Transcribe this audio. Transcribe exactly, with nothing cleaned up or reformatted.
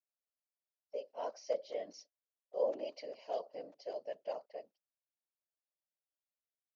the oxygens only to help him till the doctor